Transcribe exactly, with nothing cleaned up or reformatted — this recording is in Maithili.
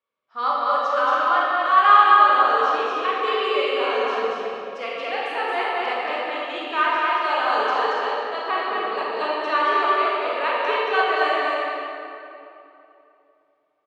हम ओछाओन पर आराम क रहल छी आ टीवी देख रहल छी। चेक-इनक समय जखन ई काज नहि क रहल छल तखन होटलक कर्मचारी लोकनि एकरा ठीक क देलनि।